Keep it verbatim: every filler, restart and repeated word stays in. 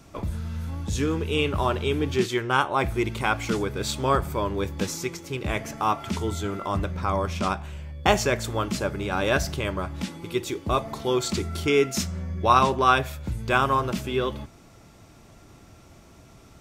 Zoom in on images you're not likely to capture with a smartphone with the sixteen x optical zoom on the PowerShot S X one seventy I S camera. It gets you up close to kids, wildlife, down on the field.